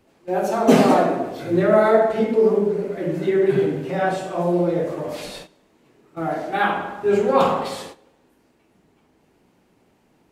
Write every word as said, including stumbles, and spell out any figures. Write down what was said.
That's how God is. And there are people who, in theory, can cast all the way across. All right, now, there's rocks.